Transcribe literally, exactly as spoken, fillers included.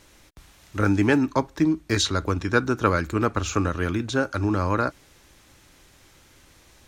Rendiment òptim és la quantitat de treball que una persona realitza en una hora.